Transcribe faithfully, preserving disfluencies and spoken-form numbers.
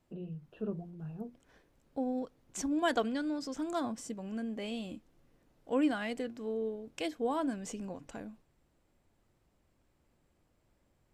주로 먹나요? 어, 정말 남녀노소 상관없이 먹는데 어린 아이들도 꽤 좋아하는 음식인 것 같아요.